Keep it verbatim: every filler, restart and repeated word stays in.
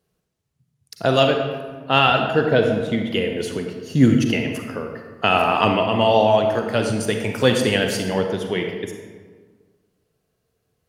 I love it. Uh, Kirk Cousins, huge game this week. Huge game for Kirk. Uh, I'm, I'm all on Kirk Cousins. They can clinch the N F C North this week. It's